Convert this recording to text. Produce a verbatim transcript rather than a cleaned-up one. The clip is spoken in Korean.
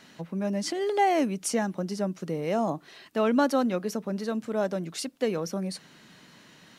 보면은 실내에 위치한 번지점프대예요. 근데 얼마 전 여기서 번지점프를 하던 육십 대 여성이